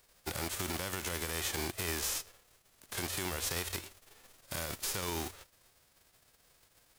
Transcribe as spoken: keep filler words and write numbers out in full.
and food and beverage regulation is consumer safety. Uh, so